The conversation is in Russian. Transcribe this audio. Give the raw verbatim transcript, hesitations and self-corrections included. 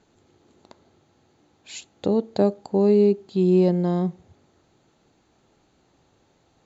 что такое гена